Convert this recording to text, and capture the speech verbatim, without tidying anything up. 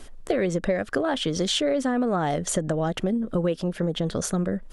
"There is a pair of galoshes, as sure as I'm alive," said the watchman, awaking from a gentle slumber.